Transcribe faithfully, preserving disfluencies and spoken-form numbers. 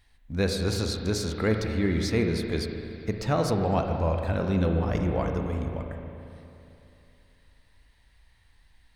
This this is this is great to hear you say this because it tells a lot about kind of Lena why you are the way you are.